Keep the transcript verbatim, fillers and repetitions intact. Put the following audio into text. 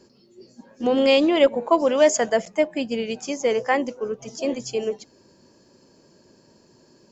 mumwenyure kuko buri wese adafite kwigirira icyizere kandi kuruta ikindi kintu cyose